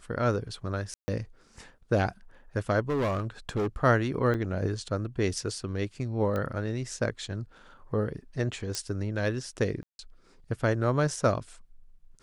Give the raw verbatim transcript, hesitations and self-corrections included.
for others when I say that if I belonged to a party organized on the basis of making war on any section or interest in the United States, if I know myself